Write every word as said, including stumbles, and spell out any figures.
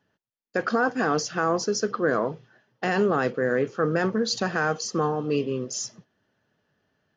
The clubhouse houses a grill and library for members to have small meetings.